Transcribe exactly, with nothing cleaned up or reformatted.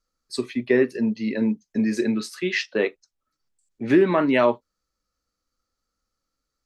so viel Geld in, die, in, in diese Industrie steckt, will man ja auch